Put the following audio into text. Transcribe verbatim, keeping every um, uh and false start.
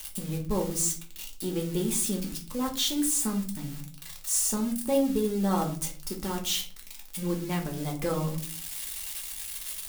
in repose, even they seem clutching something, something they loved to touch and would never let go.